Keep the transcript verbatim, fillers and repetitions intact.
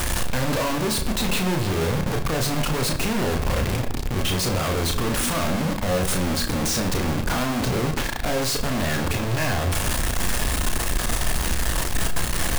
And on this particular year, the present was a kilo party, which is about as good fun, all things consenting kindly, as a man can have.